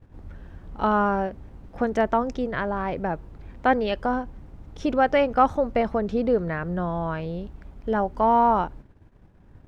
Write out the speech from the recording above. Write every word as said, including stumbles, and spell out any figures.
เอ่อควรจะต้องกินอะไรแบบตอนนี้ก็คิดว่าตัวเองก็คงเป็นคนที่ดื่มน้ำน้อยแล้วก็